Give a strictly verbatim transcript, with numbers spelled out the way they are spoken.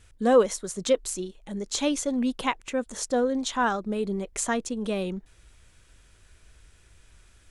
Lois was the gypsy, and the chase and recapture of the stolen child made an exciting game.